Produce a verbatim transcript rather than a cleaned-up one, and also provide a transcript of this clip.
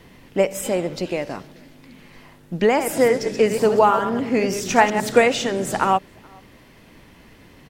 Let's say them together. Blessed is the one whose transgressions are